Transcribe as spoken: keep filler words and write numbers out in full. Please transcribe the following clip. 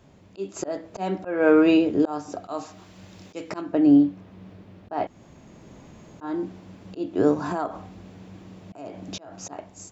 It's a temporary loss of the company, but it will help at job sites.